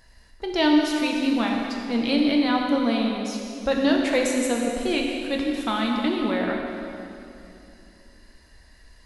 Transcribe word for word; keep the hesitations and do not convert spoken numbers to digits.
And down the street he went, and in and out the lanes, but no traces of the pig could he find anywhere.